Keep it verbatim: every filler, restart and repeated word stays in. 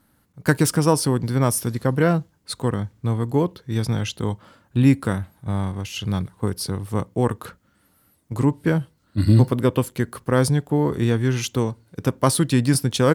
Как я сказал, сегодня двенадцатое декабря, скоро Новый год. Я знаю, что Лика, ваша жена, находится в орг-группе угу. по подготовке к празднику. И я вижу, что это, по сути, единственный человек,